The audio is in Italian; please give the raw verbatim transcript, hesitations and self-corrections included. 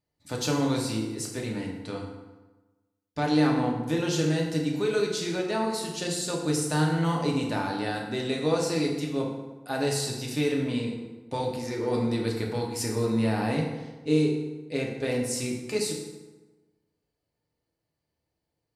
Facciamo così, esperimento. Parliamo velocemente di quello che ci ricordiamo che è successo quest'anno in Italia, delle cose che tipo adesso ti fermi pochi secondi perché pochi secondi hai e, e pensi che su-